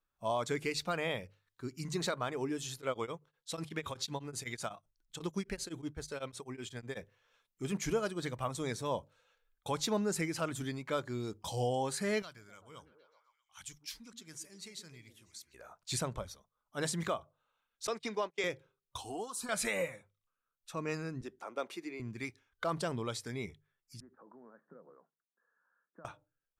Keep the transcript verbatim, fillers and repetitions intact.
어, 저희 게시판에 그 인증샷 많이 올려주시더라고요. 선킵의 거침없는 세계사. 저도 구입했어요. 구입했어요 하면서 올려주시는데 요즘 줄여가지고 제가 방송에서 거침없는 세계사를 줄이니까 그 거세가 되더라고요. 아주 충격적인 센세이션을 일으키고 있습니다. 지상파에서. 안녕하십니까. 선킴과 함께 거세하세. 처음에는 이제 담당 피디님들이 깜짝 놀라시더니 이제 적응을 하시더라고요. 자,